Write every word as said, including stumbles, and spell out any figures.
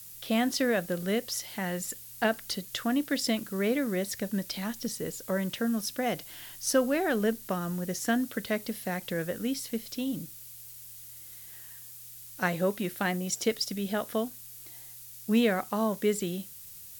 Cancer of the lips has up to twenty percent greater risk of metastasis or internal spread, so wear a lip balm with a sun protective factor of at least fifteen. I hope you find these tips to be helpful. We are all busy,